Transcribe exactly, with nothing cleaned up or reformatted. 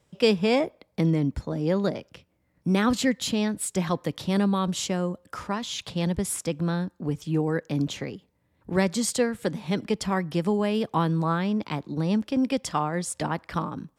take a hit and then play a lick. Now's your chance to help the Canna Mom Show crush cannabis stigma with your entry. Register for the Hemp Guitar giveaway online at lambkin guitars dot com.